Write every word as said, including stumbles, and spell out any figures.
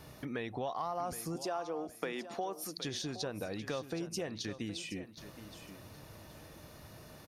美国阿拉斯加州北坡自治市镇的一个非建制地区。